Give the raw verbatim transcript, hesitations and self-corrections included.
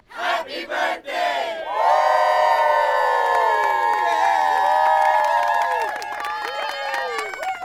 Happy birthday!